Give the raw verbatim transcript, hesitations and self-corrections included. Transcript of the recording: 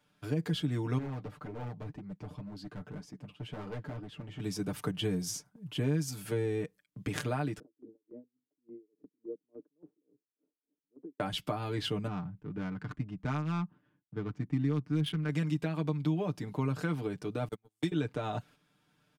הרקע שלי הוא לא, דווקא לא באתי מתוך המוזיקה הקלאסית, אני חושב שהרקע הראשוני שלי זה דווקא ג'אז, ג'אז ובכלל ההשפעה הראשונה, אתה יודע, לקחתי גיטרה ורציתי להיות זה שמנגן גיטרה במדורות עם כל החבר'ה, אתה יודע, ומוביל את ה...